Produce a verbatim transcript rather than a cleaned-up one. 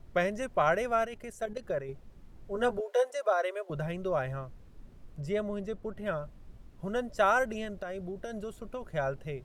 पंहिंजे पाड़े वारे खे सॾु करे उन ॿूटनि जे बारे में ॿुधाईंदो आहियां जीअं मुंहिंजे पुठियां हुननि चार ॾींहनि ताईं ॿूटनि जो सुठो ख़्यालु थिए।